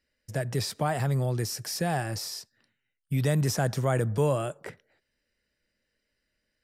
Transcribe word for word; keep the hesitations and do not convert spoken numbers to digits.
that despite having all this success, you then decide to write a book